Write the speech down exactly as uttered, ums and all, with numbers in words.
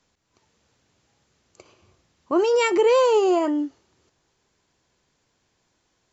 у меня green